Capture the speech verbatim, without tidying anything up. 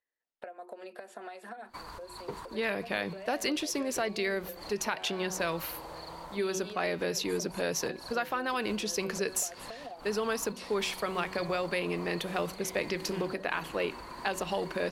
Yeah, okay. That's interesting, this idea of detaching yourself, you as a player versus you as a person. Because I find that one interesting because it's there's almost a push from like a well-being and mental health perspective to look at the athlete as a whole person.